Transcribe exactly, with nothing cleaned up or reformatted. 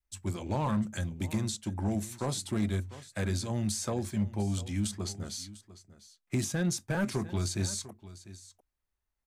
with alarm and begins to grow frustrated at his own self-imposed uselessness. He sends Patroclus his